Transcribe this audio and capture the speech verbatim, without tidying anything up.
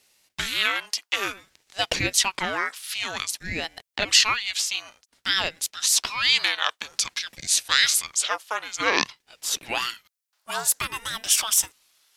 B and O. The kids are all feel as one. I'm sure you've seen ads screaming up into people's faces. How fun is that? That's great. Well, it's been a nice discussion.